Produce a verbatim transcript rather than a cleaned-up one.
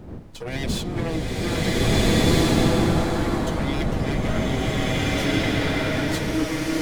저희 신명 저희 계획이 아닌